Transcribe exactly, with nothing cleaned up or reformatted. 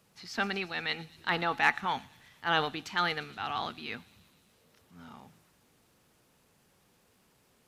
to so many women I know back home, and I will be telling them about all of you. Oh.